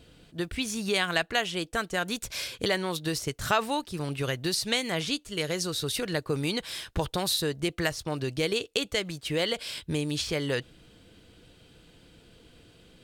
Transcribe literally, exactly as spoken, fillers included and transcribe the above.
Depuis hier, la plage est interdite et l'annonce de ces travaux, qui vont durer deux semaines, agite les réseaux sociaux de la commune. Pourtant, ce déplacement de galets est habituel, mais Michel